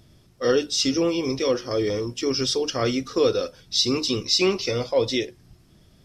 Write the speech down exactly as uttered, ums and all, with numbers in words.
而其中一名调查员就是搜查一课的刑警新田浩介。